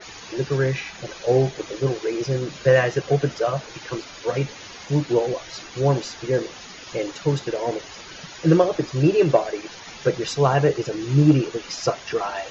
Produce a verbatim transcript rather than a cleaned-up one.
licorice and oak with a little raisin. But as it opens up, it becomes bright fruit roll-ups, warm spearmint, and toasted almonds. And the mouth is medium bodied, but your saliva is immediately sucked dry